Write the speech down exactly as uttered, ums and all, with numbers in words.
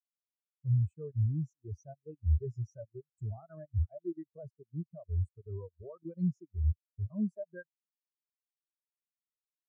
From ensuring easy assembly and disassembly to honoring highly requested new colors for their award-winning seating, they always have their